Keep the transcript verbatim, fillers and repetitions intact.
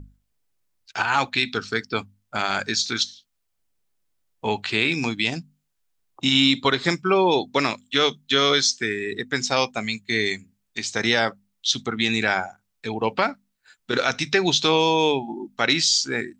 Ah, ok, perfecto. Ah, esto es, ok, muy bien. Y por ejemplo, bueno, yo, yo este, he pensado también que estaría súper bien ir a Europa, pero ¿a ti te gustó París? Eh,